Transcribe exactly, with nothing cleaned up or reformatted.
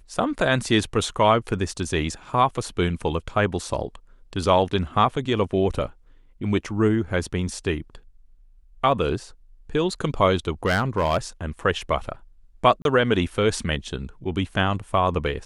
Some fanciers prescribe for this disease half a spoonful of table salt dissolved in half a gill of water in which rue has been steeped. Others, pills composed of ground rice and fresh butter. But the remedy first mentioned will be found far the best.